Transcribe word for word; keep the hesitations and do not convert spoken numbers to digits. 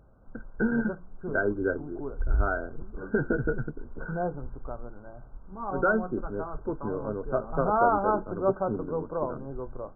大事大事。はい。ナイスのとかあるね。まあ大好きですね。スポーツのあのサッカーみたいなあのボクシングの。